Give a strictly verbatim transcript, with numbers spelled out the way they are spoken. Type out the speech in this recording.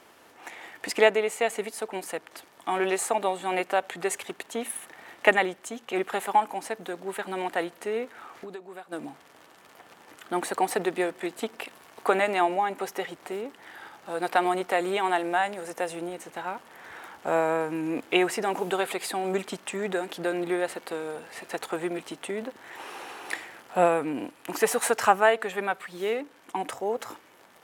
puisqu'il a délaissé assez vite ce concept, en le laissant dans un état plus descriptif qu'analytique et lui préférant le concept de gouvernementalité ou de gouvernement. Donc ce concept de biopolitique connaît néanmoins une postérité, euh, notamment en Italie, en Allemagne, aux États-Unis, et cetera. Euh, et aussi dans le groupe de réflexion Multitude, hein, qui donne lieu à cette, cette, cette revue Multitude. Euh, donc c'est sur ce travail que je vais m'appuyer, entre autres,